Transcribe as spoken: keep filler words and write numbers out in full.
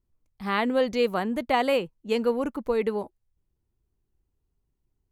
Annual day வந்துட்டாலே எங்க ஊருக்கு போயிடுவோம்.